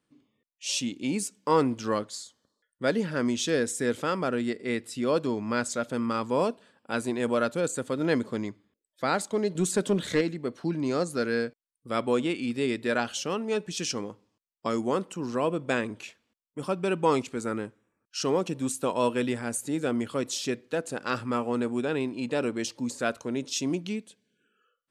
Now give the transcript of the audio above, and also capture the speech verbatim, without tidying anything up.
She is on drugs. ولی همیشه صرفاً برای اعتیاد و مصرف مواد از این عبارت‌ها استفاده نمی‌کنیم. فرض کنید دوستتون خیلی به پول نیاز داره و با یه ایده درخشان میاد پیش شما. I want to rob a bank. میخواد بره بانک بزنه. شما که دوست عاقلی هستید و میخواید شدت احمقانه بودن این ایده رو بهش گوشزد کنید چی میگید؟